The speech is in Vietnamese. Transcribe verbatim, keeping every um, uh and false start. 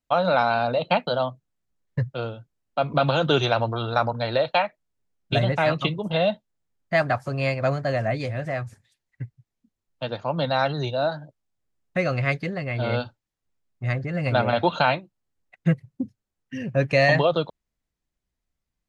đó là lễ khác rồi đâu. Ừ, ba ba mươi tháng tư thì là một là một ngày lễ khác. chín Lầy tháng lễ hai sao tháng chín ông? cũng thế. Thế ông đọc tôi nghe, ba mươi tháng tư là lễ gì hả sao? Ngày giải phóng miền Nam chứ gì nữa. Thế còn ngày hai mươi chín là ngày gì? Ngày Ờ, hai mươi chín là ngày là gì? ngày quốc khánh. Ok. Hôm bữa tôi